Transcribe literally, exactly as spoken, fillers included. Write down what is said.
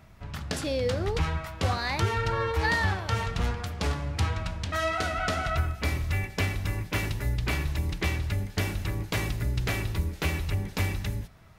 two, one, go!